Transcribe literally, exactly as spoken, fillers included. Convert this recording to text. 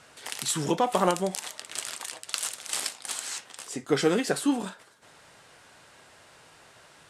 Il s'ouvre pas par l'avant. Ces cochonneries, ça s'ouvre.